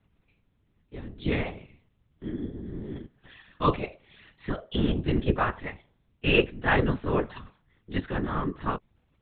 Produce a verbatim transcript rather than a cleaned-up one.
या जय। ओके, सो एक दिन की बात है, एक डायनासोर था जिसका नाम था